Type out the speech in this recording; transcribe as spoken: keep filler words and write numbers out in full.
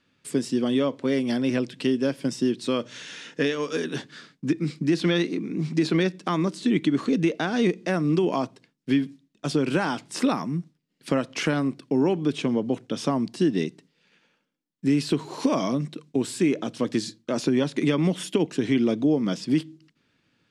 Offensiv, han gör poäng, han är helt okej defensivt. Så, eh, det, det, som är, det som är ett annat styrkebesked, det är ju ändå att vi, alltså rädslan för att Trent och Robertson var borta samtidigt. Det är så skönt att se att faktiskt, alltså jag, ska, jag måste också hylla Gomez. Vi,